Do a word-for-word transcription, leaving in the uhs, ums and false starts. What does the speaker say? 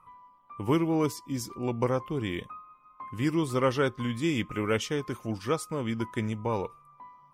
Вырвалась из лаборатории. Вирус заражает людей и превращает их в ужасного вида каннибалов.